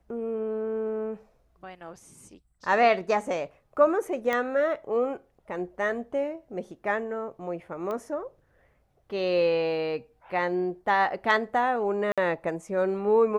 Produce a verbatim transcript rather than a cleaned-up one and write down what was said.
Mm, Bueno, si a ver, ya quieres. sé. ¿Cómo se llama un cantante mexicano muy famoso que canta, canta una canción muy, muy